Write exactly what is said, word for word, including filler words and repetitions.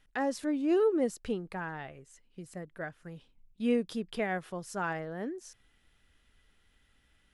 "As for you, Miss Pink Eyes," he said gruffly, "you keep careful silence."